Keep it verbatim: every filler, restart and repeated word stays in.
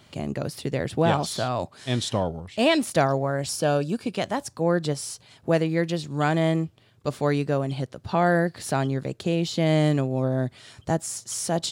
again goes through there as well. Yes. So and Star Wars. And Star Wars. So you could get, that's gorgeous, whether you're just running before you go and hit the parks on your vacation, or that's such